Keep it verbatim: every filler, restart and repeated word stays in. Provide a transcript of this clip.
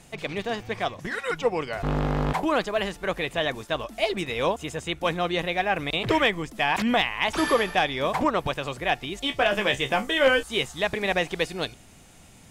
El camino está despejado. ¡Bien hecho, Burger! Bueno, chavales, espero que les haya gustado el video. Si es así, pues no olvides regalarme tu me gusta, más tu comentario. Bueno, pues eso es gratis. Y para saber si están vivos, si es la primera vez que ves uno